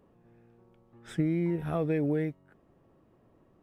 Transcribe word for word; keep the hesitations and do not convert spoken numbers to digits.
See how they wake